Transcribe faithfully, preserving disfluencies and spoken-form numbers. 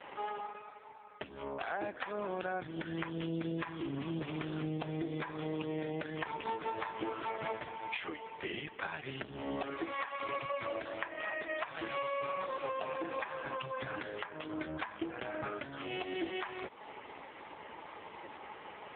এখন আমি ছুঁইতে পারি